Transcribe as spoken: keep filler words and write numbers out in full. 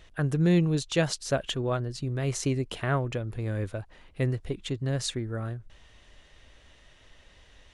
And the moon was just such a one as you may see the cow jumping over in the pictured nursery rhyme.